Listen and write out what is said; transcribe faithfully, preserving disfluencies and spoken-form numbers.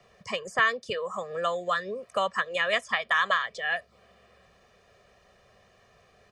坪山橋紅路搵個朋友一齊打麻雀